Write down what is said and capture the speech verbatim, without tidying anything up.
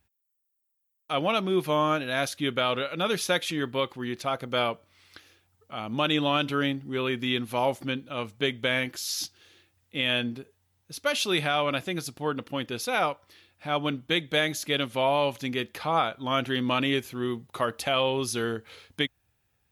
I want to move on and ask you about another section of your book where you talk about uh, money laundering, really the involvement of big banks, and especially how, and I think it's important to point this out, how when big banks get involved and get caught laundering money through cartels or big,